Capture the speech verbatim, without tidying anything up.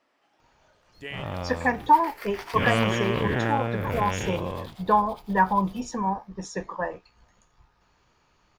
Ce canton est organisé autour de Clancy dans l'arrondissement de Segré.